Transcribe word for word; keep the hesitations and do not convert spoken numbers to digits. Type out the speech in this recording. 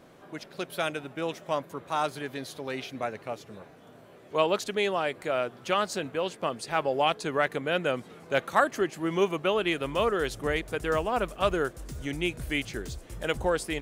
which clips onto the bilge pump for positive installation by the customer. Well, it looks to me like uh, Johnson bilge pumps have a lot to recommend them. The cartridge removability of the motor is great, but there are a lot of other unique features. And of course, the